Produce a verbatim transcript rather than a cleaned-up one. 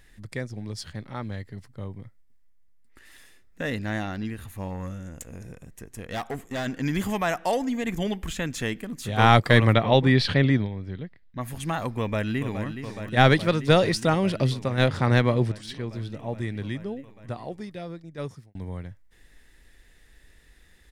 bekend omdat ze geen aanmerken verkopen. Nee, nou ja, in ieder geval... Uh, te, te, ja, of, ja, in ieder geval bij de Aldi weet ik het honderd procent zeker. Dat ja, oké, okay, maar de Aldi is geen Lidl natuurlijk. Maar volgens mij ook wel bij de Lidl, hoor. Bij de Lidl, bij de ja, weet je wat het wel is trouwens? Als we het dan gaan hebben over het verschil tussen de Aldi en de Lidl. De Aldi, daar wil ik niet doodgevonden worden.